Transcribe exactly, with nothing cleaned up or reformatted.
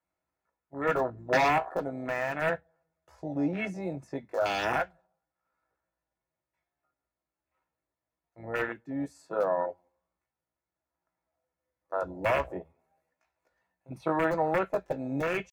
We're to walk in a manner pleasing to God. And we're to do so by loving. And so we're going to look at the nature